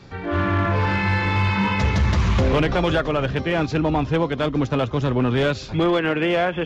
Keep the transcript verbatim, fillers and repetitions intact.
Conectamos ya con la D G T. Anselmo Mancebo, ¿qué tal? ¿Cómo están las cosas? Buenos días. Muy buenos días.